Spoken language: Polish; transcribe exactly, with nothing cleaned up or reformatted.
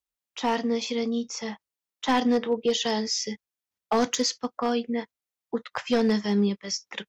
Czarne źrenice, czarne długie rzęsy, oczy spokojne, utkwione we mnie bez drgania.